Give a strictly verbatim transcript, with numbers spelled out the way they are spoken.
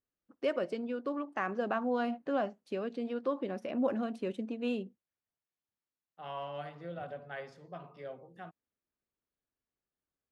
tiếp ở trên YouTube lúc tám giờ ba mươi, tức là chiếu ở trên YouTube thì nó sẽ muộn hơn chiếu trên ti vi. Ờ, hình như là đợt này Sú Bằng Kiều cũng tham